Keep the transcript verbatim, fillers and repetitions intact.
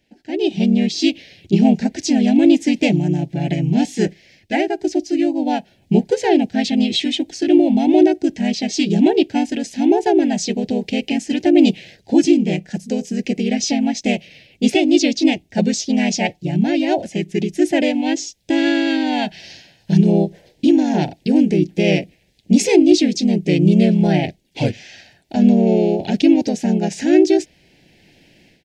に編入し、日本各地の山について学ばれます。大学卒業後は木材の会社に就職するも間もなく退社し、山に関する様々な仕事を経験するために個人で活動を続けていらっしゃいまして、にせんにじゅういちねん株式会社山屋を設立されました。あの、今読んでいて、にせんにじゅういちねんってにねんまえ。はい。あの、秋元さんがさんじゅっ